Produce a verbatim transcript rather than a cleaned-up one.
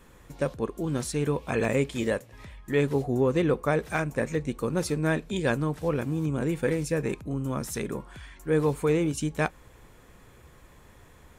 por uno a cero a La Equidad. Luego jugó de local ante Atlético Nacional y ganó por la mínima diferencia de uno a cero. Luego fue de visita